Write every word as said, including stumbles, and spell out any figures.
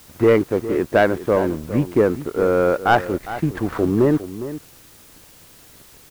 Ik denk dat je tijdens zo'n weekend uh, eigenlijk ziet hoeveel mensen